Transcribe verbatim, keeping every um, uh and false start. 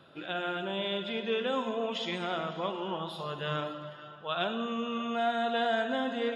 الآن يجد له شهابا رصدا وأنا لا ندري